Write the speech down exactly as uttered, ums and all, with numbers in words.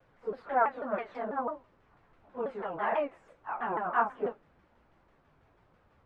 Subscribe to my channel. Would you like our ask you?